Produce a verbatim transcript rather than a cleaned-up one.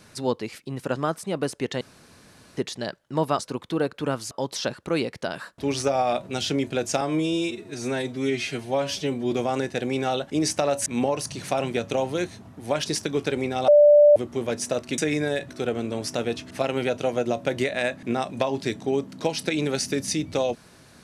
złotych w informacja bezpieczeństwa. Mowa o strukturze, która w o trzech projektach. Tuż za naszymi plecami znajduje się właśnie budowany terminal instalacji morskich farm wiatrowych. Właśnie z tego terminala wypływać statki komercyjne, które będą stawiać farmy wiatrowe dla P G E na Bałtyku. Koszt tej inwestycji to